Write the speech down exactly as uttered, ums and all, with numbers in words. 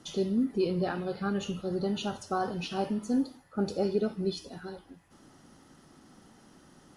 Stimmen, die in der amerikanischen Präsidentschaftswahl entscheidend sind, konnte er jedoch nicht erhalten.